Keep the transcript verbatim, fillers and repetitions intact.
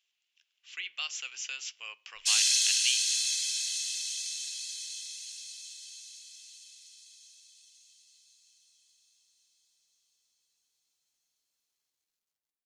Free bus services were provided at Lee.